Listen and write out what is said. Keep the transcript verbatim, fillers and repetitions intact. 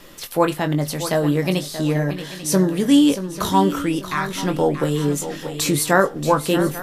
forty-five minutes or so, you're going to hear some really concrete, actionable ways to start working